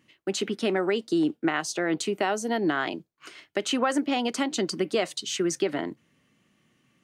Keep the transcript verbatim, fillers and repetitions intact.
when she became a Reiki master in two thousand nine, but she wasn't paying attention to the gift she was given.